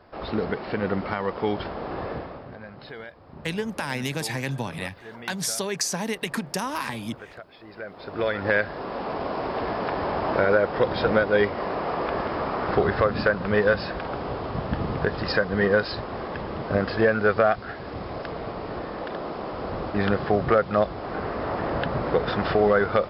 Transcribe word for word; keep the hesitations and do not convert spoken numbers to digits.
It's a little bit thinner than paracord. And then to it. ไอ้เรื่องตายนี่ก็ใช้กันบ่อยนะ I'm so excited they could die. Attach these lengths of line here. Uh, they're approximately forty-five centimeters, fifty centimeters, and to the end of that, using a full blood knot, got some four oh hook.